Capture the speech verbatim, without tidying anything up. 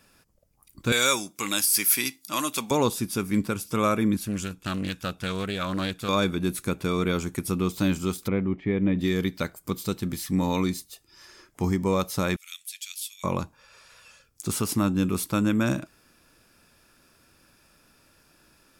To je úplné sci-fi. Ono to bolo síce v Interstellári, myslím, že tam je tá teória, ono je to aj vedecká teória, že keď sa dostaneš do stredu čiernej diery, tak v podstate by si mohol ísť pohybovať sa aj v rámci času, ale to sa snad nedostaneme.